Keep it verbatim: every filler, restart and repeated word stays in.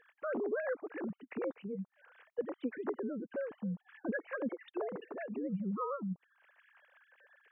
by the werewolf who must appear to you. But the secret is another person's, and I cannot explain it without doing him wrong.